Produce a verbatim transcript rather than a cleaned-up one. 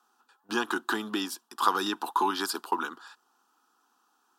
bien que Coinbase ait travaillé pour corriger ces problèmes.